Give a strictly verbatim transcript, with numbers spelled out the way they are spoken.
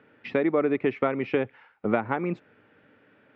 بیشتری وارد کشور میشه و همین